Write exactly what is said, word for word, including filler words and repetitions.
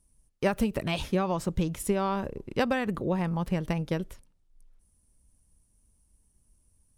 jag tänkte, nej, jag var så pigg så jag, jag började gå hemåt helt enkelt.